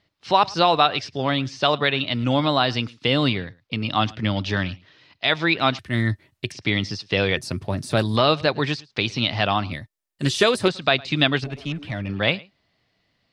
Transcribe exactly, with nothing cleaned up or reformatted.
Flops is all about exploring, celebrating, and normalizing failure in the entrepreneurial journey. Every entrepreneur experiences failure at some point, so I love that we're just facing it head on here. And the show is hosted by two members of the team, Karen and Ray.